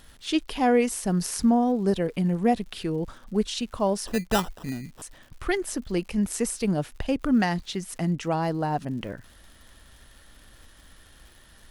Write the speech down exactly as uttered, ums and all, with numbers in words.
She carries some small litter in a reticule which she calls her documents, principally consisting of paper matches and dry lavender.